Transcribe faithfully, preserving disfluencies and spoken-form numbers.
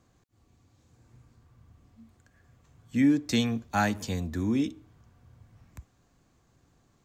You think I can do it?